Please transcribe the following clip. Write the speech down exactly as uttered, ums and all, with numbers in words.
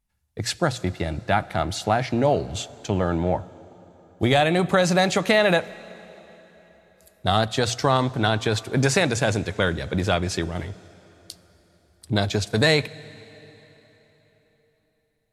expressvpn.com slash Knowles to learn more. We got a new presidential candidate. Not just Trump, not just... DeSantis hasn't declared yet, but he's obviously running. Not just Vivek.